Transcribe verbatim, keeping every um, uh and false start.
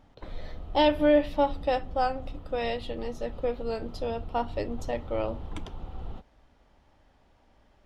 Every Fokker-Planck equation is equivalent to a path integral.